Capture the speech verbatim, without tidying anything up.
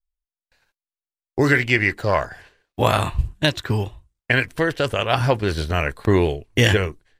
we're going to give you a car. Wow, that's cool. And at first I thought, I hope this is not a cruel yeah. joke.